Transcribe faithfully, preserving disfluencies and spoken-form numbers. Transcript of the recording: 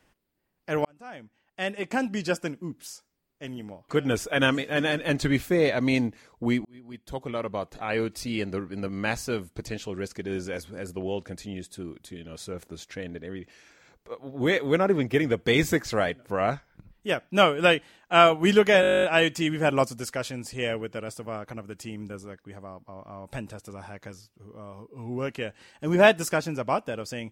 at one time. And it can't be just an oops anymore. Goodness. And I mean, and, and, and to be fair, I mean, we, we, we talk a lot about IoT and the and the massive potential risk it is as as the world continues to, to you know, surf this trend and everything. But we're, we're not even getting the basics right, bruh. Yeah, no, like, uh, we look at IoT, we've had lots of discussions here with the rest of our, kind of the team. There's like, we have our, our, our pen testers, our hackers who, uh, who work here. And we've had discussions about that of saying,